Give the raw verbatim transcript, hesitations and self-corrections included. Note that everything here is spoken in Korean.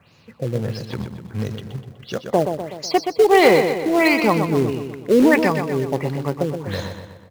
관련해서 좀 안내 좀 해주십시오. 네, 십칠 일 토요일 경기, 오늘 경기가 되는 거죠. 네.